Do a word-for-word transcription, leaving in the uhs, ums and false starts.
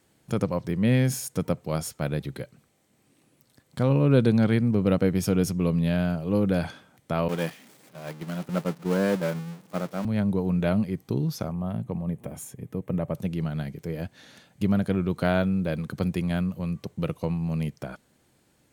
tetap optimis, tetap waspada juga. Kalau lo udah dengerin beberapa episode sebelumnya, lo udah tahu deh uh, gimana pendapat gue dan para tamu yang gue undang itu sama komunitas. Itu pendapatnya gimana gitu ya. Gimana kedudukan dan kepentingan untuk berkomunitas.